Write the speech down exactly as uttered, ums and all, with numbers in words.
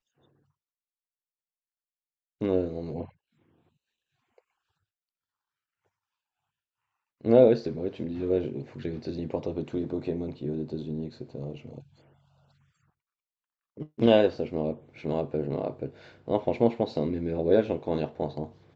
Ouais, non, non. Ouais, ouais, c'était vrai, tu me disais, ouais, je- faut que j'aille aux États-Unis pour attraper tous les Pokémon qui vivent aux États-Unis, et cetera. Je me Ouais, ça je me rappelle, je me rappelle, je me rappelle. Non, franchement, je pense que c'est un de mes meilleurs voyages hein, quand on y repense, hein.